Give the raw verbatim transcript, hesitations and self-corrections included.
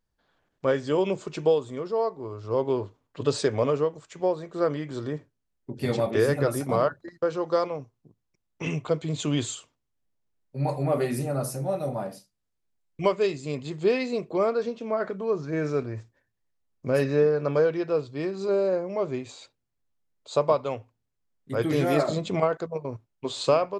Mas eu no futebolzinho eu jogo. Eu jogo toda semana, eu jogo futebolzinho com os amigos ali. O A quê? gente Uma vezinha pega na ali, semana? marca e vai jogar no, no Campinho Suíço. Uma, uma vezinha na semana ou mais? Uma vezinha. De vez em quando a gente marca duas vezes ali. Mas é, na maioria das vezes é uma vez. Sabadão. E Aí tu tem vezes que a já, gente marca no, no sábado